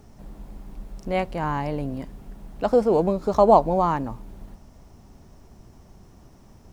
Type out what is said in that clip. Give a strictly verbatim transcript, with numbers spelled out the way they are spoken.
แยกย้ายอะไรเงี้ยแล้วคือรู้สึกว่ามึงคือเขาบอกเมื่อวานเหรอ